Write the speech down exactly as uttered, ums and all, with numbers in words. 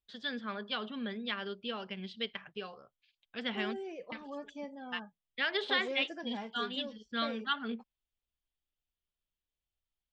是正常的掉，就门牙都掉了，感觉是被打掉的，而且还用对，哇，我的天呐，然后就我觉得这个摔起来一直女孩子就伤一直伤，你知被道很苦